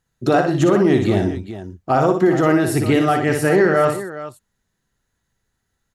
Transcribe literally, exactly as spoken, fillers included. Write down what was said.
Glad to join you again. I hope you're joining us again, like I say, or else